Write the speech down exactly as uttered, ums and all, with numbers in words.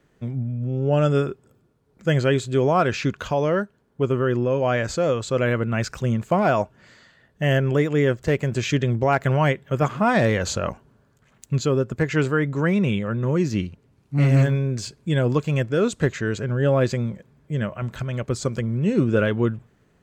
One of the things I used to do a lot is shoot color with a very low I S O so that I have a nice clean file. And lately I've taken to shooting black and white with a high I S O. And so that the picture is very grainy or noisy. Mm-hmm. And, you know, looking at those pictures and realizing, you know, I'm coming up with something new that I would